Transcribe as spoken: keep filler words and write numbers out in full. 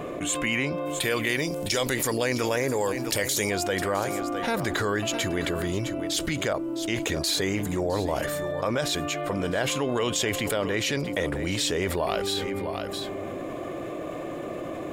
Speeding, tailgating, jumping from lane to lane, or texting as they drive? Have the courage to intervene. Speak up. It can save your life. A message from the National Road Safety Foundation and We Save Lives.